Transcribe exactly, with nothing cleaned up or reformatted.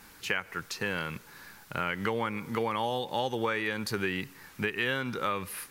chapter ten, uh, going going all all the way into the the end of